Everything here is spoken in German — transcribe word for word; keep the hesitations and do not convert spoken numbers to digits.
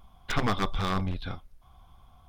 Kameraparameter